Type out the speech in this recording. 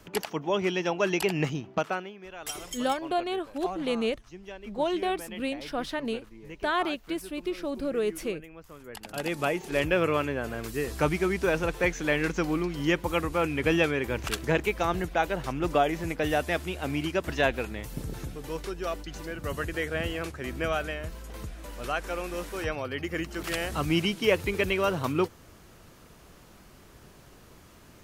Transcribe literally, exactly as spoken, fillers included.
कि फुटबॉल खेलने जाऊंगा, लेकिन नहीं, पता नहीं मेरा अलार्म। লন্ডনের হুপ লেনের গোল্ডার্স গ্রিন শ্মশানে তার একটি স্মৃতিসৌধ রয়েছে। अरे भाई सिलेंडर भरवाने जाना है मुझे। कभी कभी तो ऐसा लगता है कि सिलेंडर से बोलूं ये पकड़ रुपए और निकल जा मेरे घर से। घर के काम निपटाकर हम लोग गाड़ी से निकल जाते हैं अपनी अमीरी का प्रचार करने। तो दोस्तों जो आप पीछे मेरी प्रॉपर्टी देख रहे हैं, ये हम खरीदने वाले हैं। मजाक कर रहा हूँ दोस्तों, ये हम ऑलरेडी खरीद चुके हैं। अमीरी की एक्टिंग करने के बाद हम लोग